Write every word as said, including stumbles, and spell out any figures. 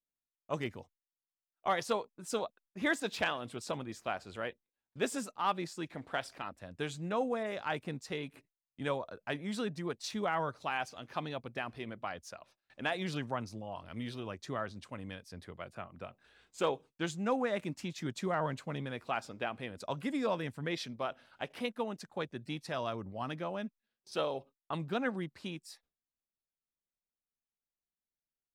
Okay, cool. All right, so so here's the challenge with some of these classes, right? This is obviously compressed content. There's no way I can take, you know, I usually do a two hour class on coming up with down payment by itself. And that usually runs long. I'm usually like two hours and twenty minutes into it by the time I'm done. So there's no way I can teach you a two hour and twenty minute class on down payments. I'll give you all the information, but I can't go into quite the detail I would want to go in. So I'm going to repeat